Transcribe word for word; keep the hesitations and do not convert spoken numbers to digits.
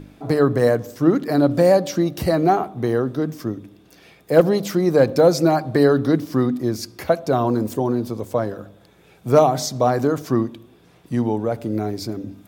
bear bad fruit, and a bad tree cannot bear good fruit. Every tree that does not bear good fruit is cut down and thrown into the fire. Thus, by their fruit, you will recognize them.